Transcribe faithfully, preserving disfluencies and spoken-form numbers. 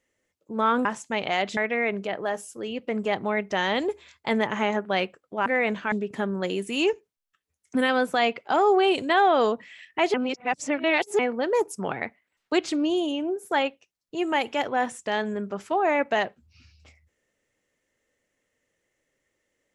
long past my edge harder and get less sleep and get more done, and that I had like longer and hard become lazy. And I was like, oh wait, no, I just need to have my limits more, which means like you might get less done than before, but